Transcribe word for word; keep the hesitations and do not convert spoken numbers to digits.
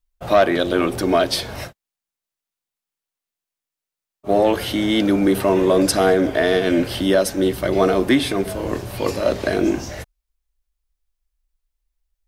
party a little too much. Well, he knew me from a long time, and he asked me if I want to audition for, for that. And